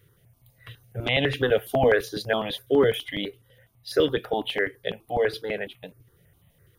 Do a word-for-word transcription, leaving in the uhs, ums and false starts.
The management of forests is known as forestry, silviculture, and forest management.